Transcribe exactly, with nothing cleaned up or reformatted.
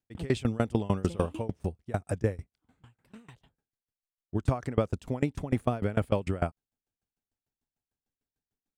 Vacation rental owners are hopeful. Yeah, a day. Oh, my God. We're talking about the twenty twenty-five N F L draft.